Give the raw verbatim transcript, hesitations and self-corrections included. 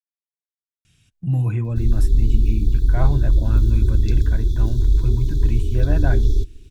morreu ali no acidente de, de carro, né, com a noiva dele, cara. Então foi muito triste, e é verdade.